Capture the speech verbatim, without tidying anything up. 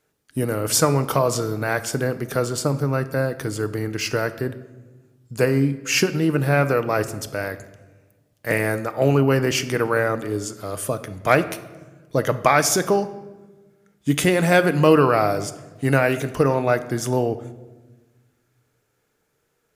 You know, if someone causes an accident because of something like that, because they're being distracted, they shouldn't even have their license back. And the only way they should get around is a fucking bike, like a bicycle. You can't have it motorized. You know how you can put on like these little